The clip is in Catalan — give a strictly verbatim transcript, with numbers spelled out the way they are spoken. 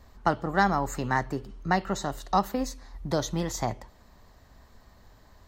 pel programa ofimàtic Microsoft Office dos mil set.